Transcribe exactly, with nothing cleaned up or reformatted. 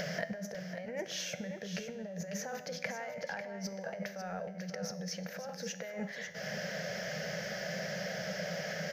dass der Mensch mit Beginn der Sesshaftigkeit, also etwa, um sich das ein bisschen vorzustellen,